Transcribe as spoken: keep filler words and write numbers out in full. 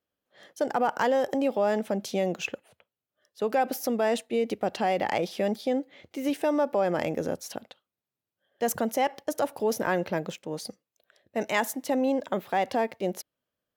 sind aber alle in die Rollen von Tieren geschlüpft. So gab es zum Beispiel die Partei der Eichhörnchen, die sich für mehr Bäume eingesetzt hat. Das Konzept ist auf großen Anklang gestoßen. Beim ersten Termin am Freitag, den